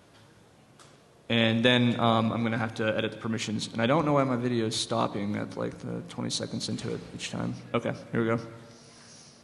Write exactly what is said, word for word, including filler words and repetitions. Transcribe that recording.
And then um, I'm going to have to edit the permissions. And I don't know why my video is stopping at like the twenty seconds into it each time. Okay, here we go.